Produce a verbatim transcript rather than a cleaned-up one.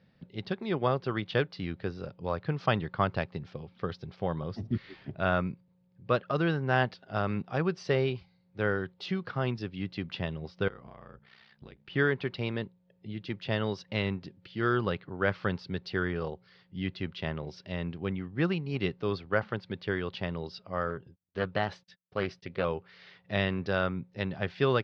It took me a while to reach out to you because, uh, well, I couldn't find your contact info first and foremost. Um, but other than that, um, I would say there are two kinds of YouTube channels. There are like pure entertainment YouTube channels and pure like reference material YouTube channels. And when you really need it, those reference material channels are the best place to go. And um, and I feel like